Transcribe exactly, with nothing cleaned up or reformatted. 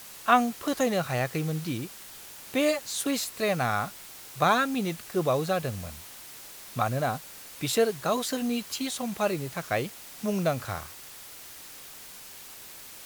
आं फोथायनो हायाखैमोन दि बे स्विस ट्रेनआ बा मिनिट गोबाव जादोंमोन, मानोना बिसोर गावसोरनि थि समफारिनि थाखाय मुंदांखा!